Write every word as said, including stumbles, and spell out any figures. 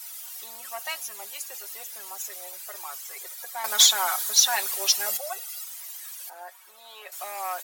и не хватает взаимодействия со средствами массовой информации. Это такая наша большая НКОшная боль. И